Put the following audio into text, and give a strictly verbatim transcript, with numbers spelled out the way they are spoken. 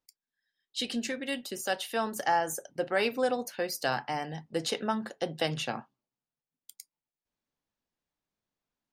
She contributed to such films as "The Brave Little Toaster" and "The Chipmunk Adventure".